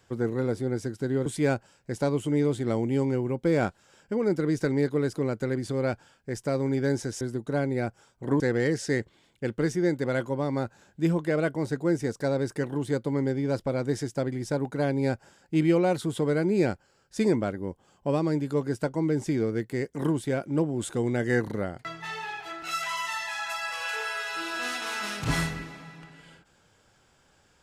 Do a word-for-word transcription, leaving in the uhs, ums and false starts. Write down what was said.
de Relaciones Exteriores, Rusia, Estados Unidos y la Unión Europea. En una entrevista el miércoles con la televisora estadounidense desde Ucrania, Rusia, C B S, el presidente Barack Obama dijo que habrá consecuencias cada vez que Rusia tome medidas para desestabilizar Ucrania y violar su soberanía. Sin embargo, Obama indicó que está convencido de que Rusia no busca una guerra.